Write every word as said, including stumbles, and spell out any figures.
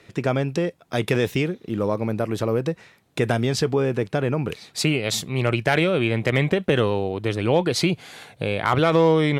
Prácticamente hay que decir, y lo va a comentar Luis Alobete, que también se puede detectar en hombres. Sí, es minoritario, evidentemente, pero desde luego que sí. Eh, ha hablado, y